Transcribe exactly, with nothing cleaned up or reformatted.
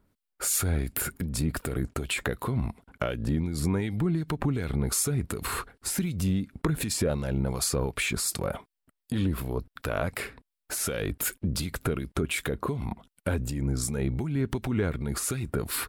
Сайт дикторы точка ком – один из наиболее популярных сайтов среди профессионального сообщества. Или вот так. Сайт дикторы точка ком – один из наиболее популярных сайтов